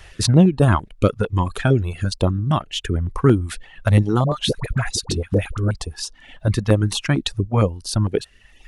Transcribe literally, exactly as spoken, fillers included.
There's no doubt but that Marconi has done much to improve and enlarge the capacity of the apparatus and to demonstrate to the world some of its